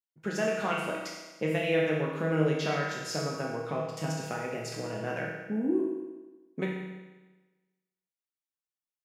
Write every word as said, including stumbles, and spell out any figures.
present a conflict if any of them were criminally charged and some of them were called to testify against one another. Ooh.